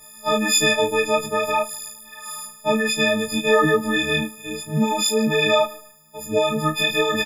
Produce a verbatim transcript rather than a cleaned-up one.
Understand the way of the heart. Understand that the area of breathing is motion made up of one particular